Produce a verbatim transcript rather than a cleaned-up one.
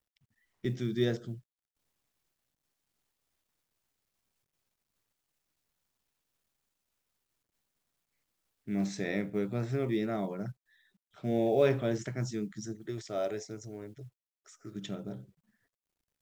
Y tú dirás como, no sé, puede cosas se me olviden ahora. Como, oye, ¿cuál es esta canción que a usted le gustaba el resto en ese momento? Es que escuchaba tal.